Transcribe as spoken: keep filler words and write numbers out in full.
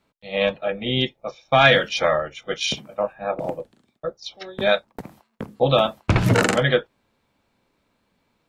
And I need a fire charge, which I don't have all the parts for yet. Hold on. I'm gonna get...